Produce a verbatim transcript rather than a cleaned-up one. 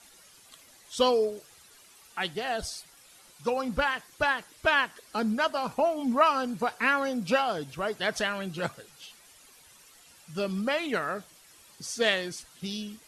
So, I guess, going back, back, back, another home run for Aaron Judge, right? That's Aaron Judge. The mayor says he